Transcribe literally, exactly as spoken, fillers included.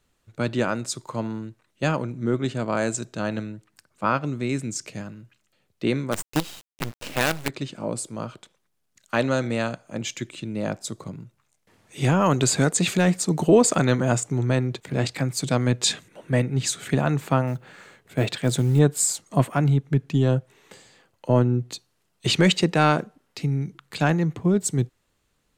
bei dir anzukommen, ja, und möglicherweise deinem wahren Wesenskern, dem, was dich im Kern wirklich ausmacht, einmal mehr ein Stückchen näher zu kommen. Ja, und es hört sich vielleicht so groß an im ersten Moment. Vielleicht kannst du damit im Moment nicht so viel anfangen. Vielleicht resoniert es auf Anhieb mit dir. Und ich möchte da den kleinen Impuls mit